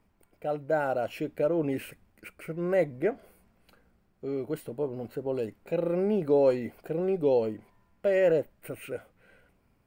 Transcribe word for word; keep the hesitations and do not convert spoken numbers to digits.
Caldara, Ceccaroni, Scrneg, uh, questo proprio non si può leggere, Crnigoi, Crnigoi, Perez,